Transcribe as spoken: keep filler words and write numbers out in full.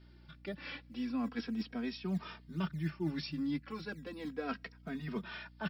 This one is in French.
Dix ans après sa disparition, Marc Dufaux vous signez Close-up Daniel Dark, un livre